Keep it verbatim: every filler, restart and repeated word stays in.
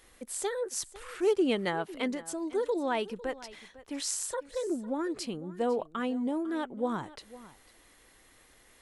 It sounds pretty enough, and it's a little like, but there's something wanting, though I know not what.